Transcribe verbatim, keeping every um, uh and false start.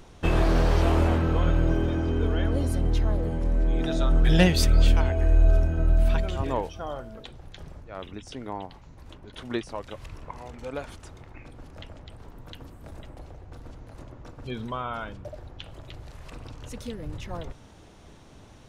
Losing Charlie. Losing Charlie. Fuck you. No. Yeah, blitzing on the two blades are on the left. He's mine. Securing Charlie.